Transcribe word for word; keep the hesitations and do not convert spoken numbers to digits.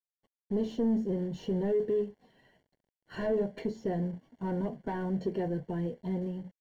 Missions in Shinobi Hyakusen are not bound together by any